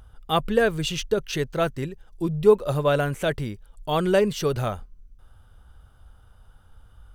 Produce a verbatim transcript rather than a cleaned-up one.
आपल्या विशिष्ट क्षेत्रातील उद्योग अहवालांसाठी ऑनलाईन शोधा.